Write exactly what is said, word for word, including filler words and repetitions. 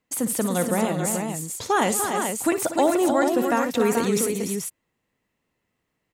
and similar, similar brands. brands. Plus, Plus Quince only works with factories that use